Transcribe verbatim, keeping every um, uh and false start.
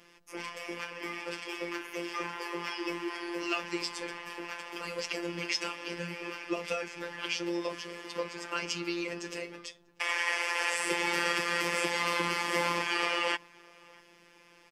Love these two. Play with Kevin mixed up, you know. Love Dive from the National Lottery. Sponsors I T V Entertainment.